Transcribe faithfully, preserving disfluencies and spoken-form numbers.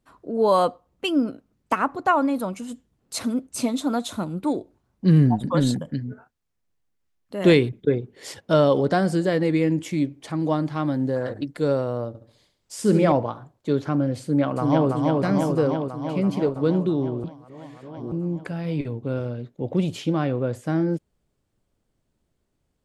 我并达不到那种就是诚虔诚的程度，嗯说是，嗯嗯。对。对对，呃，我当时在那边去参观他们的一个寺庙吧，就是他们的寺庙，然后然后当时的天气的温度应该有个，我估计起码有个三